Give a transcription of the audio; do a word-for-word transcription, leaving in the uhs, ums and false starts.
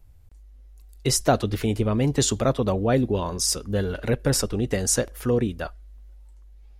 È stato definitivamente superato da Wild Ones del rapper statunitense Flo Rida.